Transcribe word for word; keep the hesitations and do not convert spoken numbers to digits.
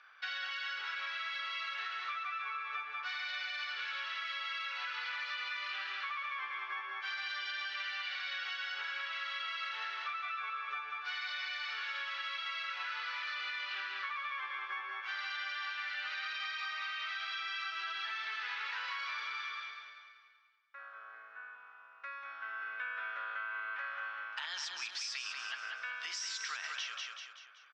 As we've seen, this stretch